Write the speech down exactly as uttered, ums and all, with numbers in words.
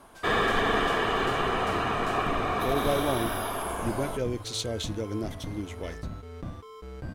All day long, you won't be able to exercise if you have enough to lose weight.